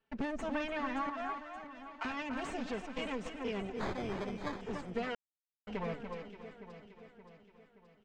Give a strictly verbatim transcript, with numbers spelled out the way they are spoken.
Pennsylvania, I mean, this is just, it is in, it is very